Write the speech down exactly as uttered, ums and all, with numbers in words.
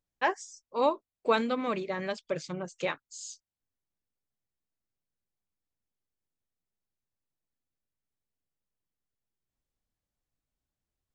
o cuándo morirán las personas que amas.